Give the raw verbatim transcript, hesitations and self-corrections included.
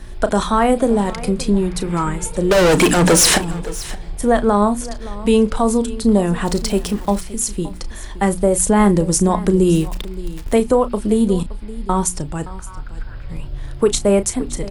But the higher the lad continued to rise, the lower the others fell, till at last, being puzzled to know how to take him off his feet, as their slander was not believed, they thought of leading him to the master by the which they attempted,